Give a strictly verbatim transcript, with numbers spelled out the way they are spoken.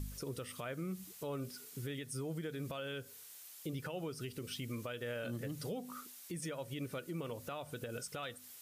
zu unterschreiben und will jetzt so wieder den Ball in die Cowboys-Richtung schieben, weil der, mhm. der Druck ist ja auf jeden Fall immer noch da für Dallas. Klar, jetzt